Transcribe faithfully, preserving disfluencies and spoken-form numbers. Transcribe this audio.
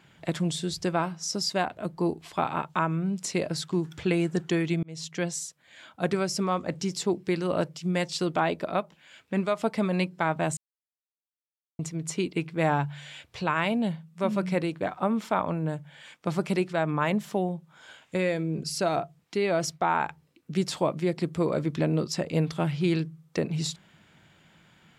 at hun synes, det var så svært at gå fra at amme til at skulle play the dirty mistress. Og det var som om, at de to billeder, de matchede bare ikke op. Men hvorfor kan man ikke bare være intimitet, ikke være plejende? Hvorfor mm. kan det ikke være omfavnende? Hvorfor kan det ikke være mindful? Øhm, så det er også bare, vi tror virkelig på, at vi bliver nødt til at ændre hele den historie.